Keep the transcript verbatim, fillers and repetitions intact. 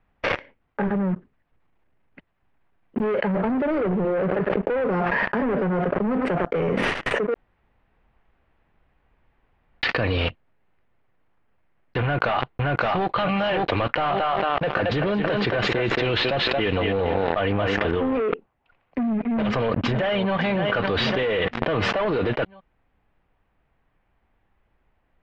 あのであのアンドロイドもやっぱりところがあるのかなとか思っちゃって、すごい。確かに。でもなんか、なんか、そう考えるとまた、なんか自分たちが成長したっていうのもありますけど、なんかその時代の変化として、多分スター・ウォーズが出た